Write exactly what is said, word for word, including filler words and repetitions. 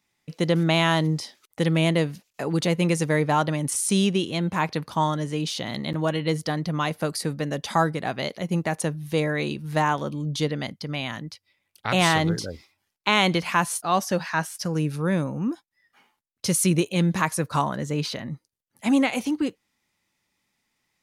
the demand, the demand of, which I think is a very valid demand, see the impact of colonization and what it has done to my folks who have been the target of it. I think that's a very valid, legitimate demand. Absolutely. And, and it has also has to leave room to see the impacts of colonization. I mean, I think we,